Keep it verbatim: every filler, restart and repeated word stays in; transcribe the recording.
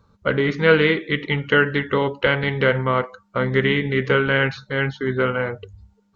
Additionally, it entered the top ten in Denmark, Hungary, Netherlands and Switzerland.